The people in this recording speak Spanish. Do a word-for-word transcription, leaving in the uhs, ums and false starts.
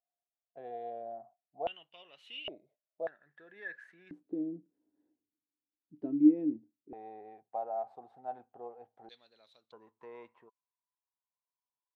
Eh, bueno, Paula, sí. Bueno, en teoría existen también eh, para solucionar el, pro- el problema del asalto de techo.